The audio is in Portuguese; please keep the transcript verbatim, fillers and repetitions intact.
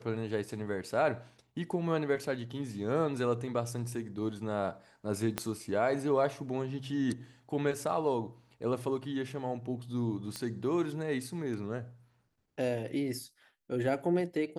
planejar esse aniversário. E como é um aniversário de quinze anos, ela tem bastante seguidores na, nas redes sociais, eu acho bom a gente começar logo. Ela falou que ia chamar um pouco do- dos seguidores, né? É isso mesmo, né? É, isso. Eu já comentei